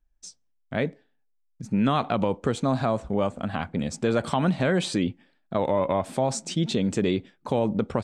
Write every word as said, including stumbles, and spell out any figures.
right? It's not about personal health, wealth, and happiness. There's a common heresy or, or, or false teaching today called the